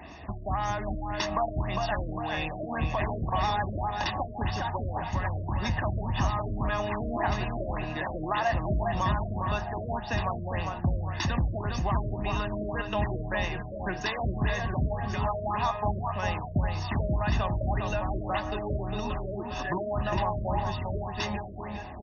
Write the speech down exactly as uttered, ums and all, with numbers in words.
Blowing up my voice, she won't see me.